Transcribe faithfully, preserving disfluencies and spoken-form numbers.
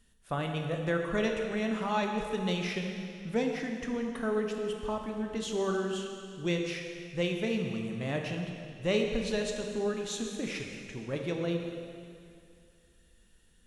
Finding that their credit ran high with the nation, ventured to encourage those popular disorders, which, they vainly imagined, they possessed authority sufficient to regulate.